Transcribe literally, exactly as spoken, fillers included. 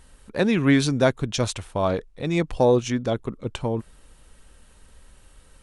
Any reason that could justify, any apology that could atone